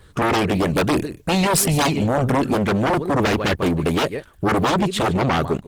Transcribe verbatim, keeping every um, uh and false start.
Chloride என்பது B A C ஐ மூன்று என்ற மூலக்கூறு வாய்ப்பாட்டை உடைய ஒரு வேதிச் சேர்மம் ஆகும்.